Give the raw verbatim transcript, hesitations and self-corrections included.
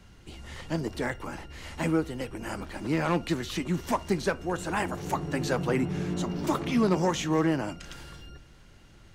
I'm the Dark One. I wrote the Necronomicon. Yeah, I don't give a shit. You fuck things up worse than I ever fucked things up, lady. So fuck you and the horse you rode in on.